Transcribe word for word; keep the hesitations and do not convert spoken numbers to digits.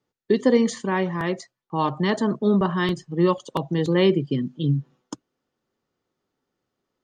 Uteringsfrijheid hâldt net in ûnbeheind rjocht op misledigjen yn.